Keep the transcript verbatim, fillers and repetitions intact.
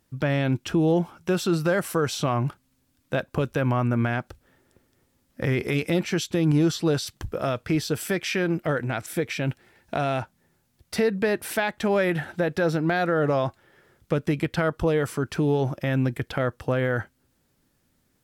band Tool. This is their first song that put them on the map. A, a interesting, useless uh, piece of fiction, or not fiction, uh, tidbit, factoid that doesn't matter at all. But the guitar player for Tool and the guitar player